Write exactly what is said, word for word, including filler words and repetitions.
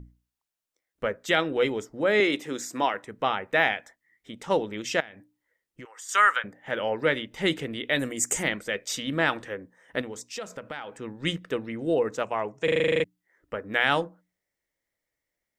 But Jiang Wei was way too smart to buy that. He told Liu Shan, "Your servant had already taken the enemy's camps at Qi Mountain and was just about to reap the rewards of our victory. But now..."